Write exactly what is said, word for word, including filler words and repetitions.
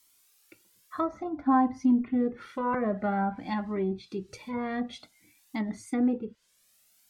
Housing types include far above average detached and semi-detached